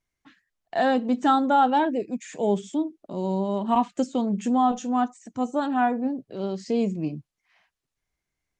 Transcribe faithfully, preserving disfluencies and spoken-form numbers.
Evet, bir tane daha ver de üç olsun. Oo, hafta sonu cuma, cumartesi, pazar her gün e, şey izleyeyim.